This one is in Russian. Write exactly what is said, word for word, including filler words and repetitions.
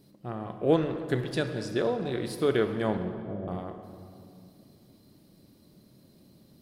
Он компетентно сделан, история в нем